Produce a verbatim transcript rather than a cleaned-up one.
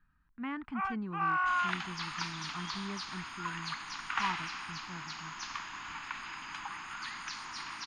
Man continually exchanges with man ideas and feelings, products and services.